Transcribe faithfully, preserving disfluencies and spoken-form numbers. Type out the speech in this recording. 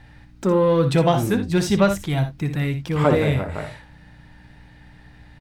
と女バス、うん、女子バスケやってた影響で、はいはいはいはい、